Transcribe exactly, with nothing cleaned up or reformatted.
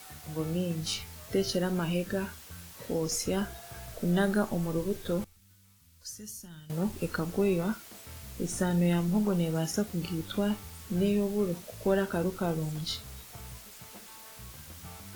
ngo mingi kuteekera amahega kwosya kunaga omu rubuto kusa esaano ekagwera esaano ya muhogo neebaasa kugiitwa n'ey'oburo kukora akaru karungi